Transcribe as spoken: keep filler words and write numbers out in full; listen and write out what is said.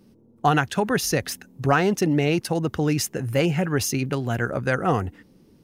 On October sixth, Bryant and May told the police that they had received a letter of their own.